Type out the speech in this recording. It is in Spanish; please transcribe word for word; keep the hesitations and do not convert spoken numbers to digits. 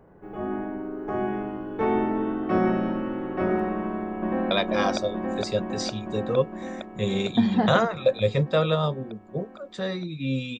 A la casa, ofrecían tecito y todo. Eh, y nada, la, la gente hablaba pum, pum, ¿cachai? Y,